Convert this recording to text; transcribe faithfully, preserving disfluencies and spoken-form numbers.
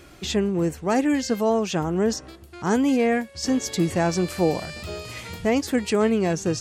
with writers of all genres, on the air since two thousand four. Thanks for joining us this